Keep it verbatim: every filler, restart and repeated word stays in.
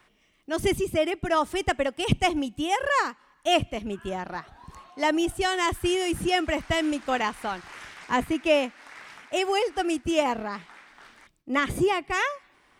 No sé si seré profeta, pero que esta es mi tierra, esta es mi tierra. La misión ha sido y siempre está en mi corazón. Así que he vuelto a mi tierra. Nací acá,